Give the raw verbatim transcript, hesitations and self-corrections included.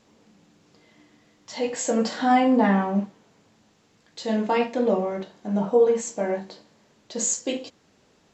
Take some time now to invite the Lord and the Holy Spirit to speak